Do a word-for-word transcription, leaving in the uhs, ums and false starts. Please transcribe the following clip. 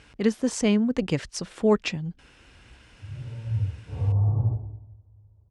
It is the same with the gifts of fortune.